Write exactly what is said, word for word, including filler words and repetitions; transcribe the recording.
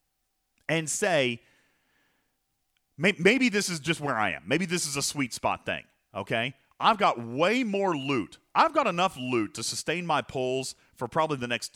and say, maybe this is just where I am. Maybe this is a sweet spot thing, okay? I've got way more loot. I've got enough loot to sustain my pulls for probably the next